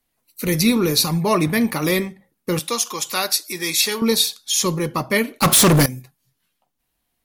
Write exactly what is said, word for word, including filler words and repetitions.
Fregiu-les amb oli ben calent pels dos costats i deixeu-les sobre paper absorbent.